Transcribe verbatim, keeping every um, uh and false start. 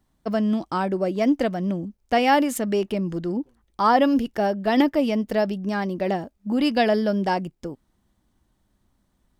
ನಾಟಕವನ್ನು ಆಡುವ ಯಂತ್ರವನ್ನು ತಯಾರಿಸಬೇಕೆಂಬುದು ಆರಂಭಿಕ ಗಣಕಯಂತ್ರ ವಿಜ್ಞಾನಿಗಳ ಗುರಿಗಳಲ್ಲೊಂದಾಗಿತ್ತು.